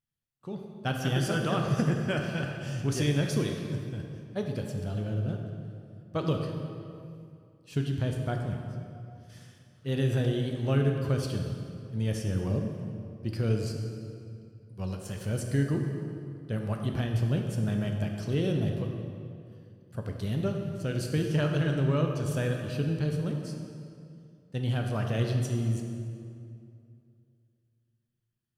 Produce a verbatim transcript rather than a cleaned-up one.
Cool. That's the answer. Done. We'll see yeah. you next week. Hope you got some value out of that. But look, should you pay for backlinks? It is a loaded question in the S E O world because, well, let's say first, Google don't want you paying for links, and they make that clear, and they put propaganda, so to speak, out there in the world to say that you shouldn't pay for links. Then you have like agencies